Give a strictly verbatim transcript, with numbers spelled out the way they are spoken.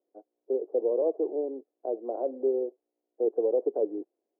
اعتبارات اون از محل اعتبارات پژوهشی